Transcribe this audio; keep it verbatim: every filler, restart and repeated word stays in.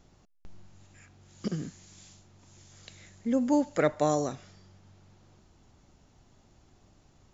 любовь пропала